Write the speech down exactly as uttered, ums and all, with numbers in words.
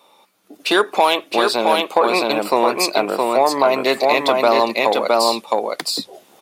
Pierpont was an important influence on reform-minded antebellum poets.